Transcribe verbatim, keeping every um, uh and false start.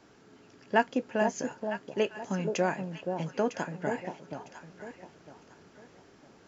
Lucky Plaza, Lakepoint Drive, and Toh Tuck Drive.